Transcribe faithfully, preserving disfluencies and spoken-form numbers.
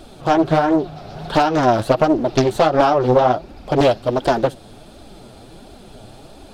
ทางทางทางสะพานบันทึกซ่าล้าวหรือว่าแผนกกรรมการ